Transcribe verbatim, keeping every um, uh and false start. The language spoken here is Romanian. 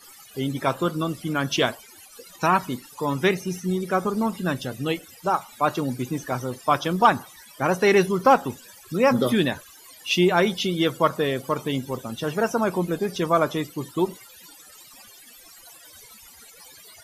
indicatori non-financiari. Trafic, conversii sunt indicatori non-financiari. Noi, da, facem un business ca să facem bani, dar asta e rezultatul, nu e acțiunea. Da. Și aici e foarte, foarte important. Și aș vrea să mai completez ceva la ce ai spus tu.